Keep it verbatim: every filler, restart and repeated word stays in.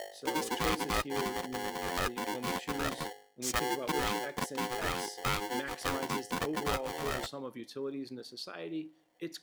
So this choices here, when we choose, when we think about which X and X maximizes the overall total sum of utilities in the society, it's